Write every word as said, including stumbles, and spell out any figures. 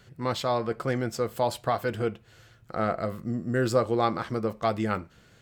mashallah, the claimants of false prophethood uh, of Mirza Ghulam Ahmad of Qadian.